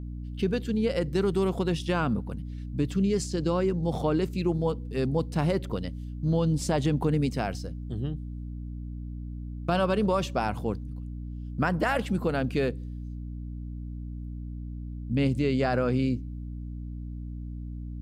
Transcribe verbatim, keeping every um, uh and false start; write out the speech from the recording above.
که بتونه یه عده رو دور خودش جمع کنه، بتونه یه صدای مخالفی رو متحد کنه، منسجم کنه، میترسه. بنابراین باهاش برخورد میکنه. من درک میکنم که مهدی یراحی